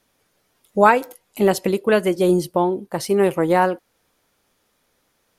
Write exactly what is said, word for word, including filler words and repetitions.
White en las películas de James Bond, Casino Royale.